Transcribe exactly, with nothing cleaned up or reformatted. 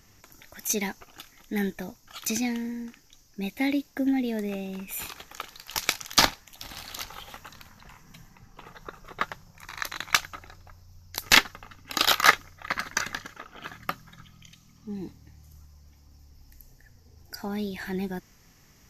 こちら、なんと、じゃじゃーん。メタリックマリオです。うん。かわいい羽が。